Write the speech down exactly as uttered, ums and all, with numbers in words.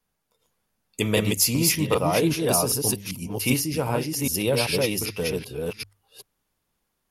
Im medizinischen Bereich ist es um die T-Sicherheit sehr schlecht bestellt.